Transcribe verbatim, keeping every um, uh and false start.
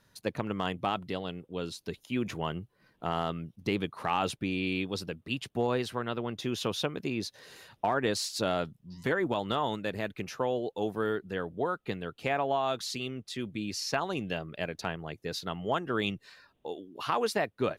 that come to mind. Bob Dylan was the huge one. Um, David Crosby, was it the Beach Boys were another one too? So some of these artists, uh, very well known, that had control over their work and their catalog, seemed to be selling them at a time like this. And I'm wondering, how is that good?